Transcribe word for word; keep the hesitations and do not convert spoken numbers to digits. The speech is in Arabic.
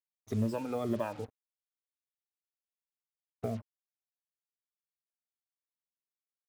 النظام اللي هو اللي بعده.